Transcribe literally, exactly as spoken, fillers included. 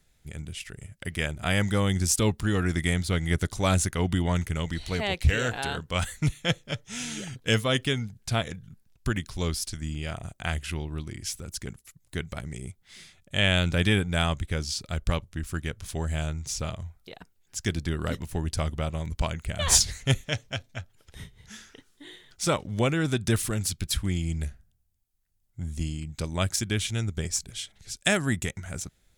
industry. Again, I am going to still pre-order the game so I can get the classic Obi-Wan Kenobi playable Heck character, yeah. but yeah. if I can tie it pretty close to the uh, actual release, that's good good by me. And I did it now because I probably forget beforehand, so yeah, it's good to do it right before we talk about it on the podcast. So, what are the difference between the deluxe edition and the base edition? Because every game has a